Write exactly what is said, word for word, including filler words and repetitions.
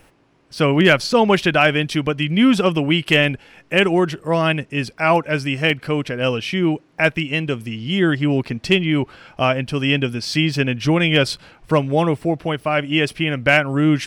So we have so much to dive into, but the news of the weekend, Ed Orgeron is out as the head coach at L S U at the end of the year. He will continue uh, until the end of the season. And joining us from one oh four point five E S P N in Baton Rouge,